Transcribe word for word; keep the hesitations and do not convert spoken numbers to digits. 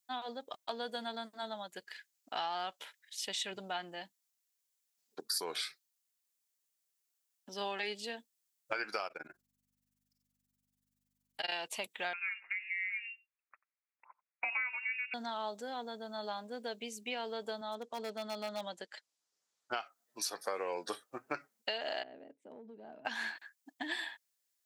alıp Ala'dan alanı alamadık. Aa, şaşırdım ben de. Çok zor. Zorlayıcı. Hadi bir daha dene. Ee, tekrar. Alanı aldı, Ala'dan alandı da biz bir Ala'dan alıp Ala'dan alanamadık. Heh, bu sefer oldu. ee, evet oldu galiba.